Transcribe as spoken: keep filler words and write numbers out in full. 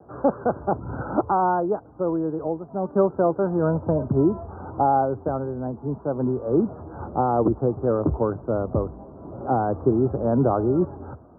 uh, yeah, so we are the oldest no-kill shelter here in Saint Pete. Uh, it was founded in nineteen seventy-eight. Uh, we take care, of course, uh, both uh, kitties and doggies.